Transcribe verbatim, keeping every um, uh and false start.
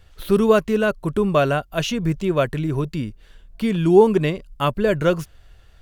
सुरुवातीला कुटुंबाला अशी भीती वाटली होती की लुओंगने आपल्या ड्रग्ज.